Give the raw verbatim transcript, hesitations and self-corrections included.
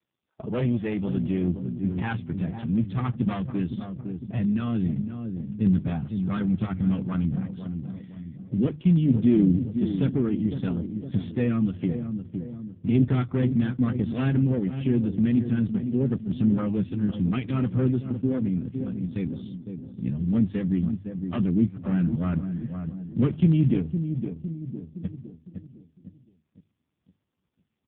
uh, what he was able to do with pass protection. We've talked about this ad nauseum in the past, right? We're talking about running backs. What can you do to separate yourself, to stay on the field? Gamecock great Matt Marcus Lattimore, we've shared this many times before, but for some of our listeners who might not have heard this before, I mean, I can say this, you know, once every other week, Brian Blood. What can you do?